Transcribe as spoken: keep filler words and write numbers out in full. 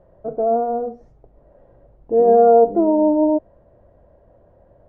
Gast, der du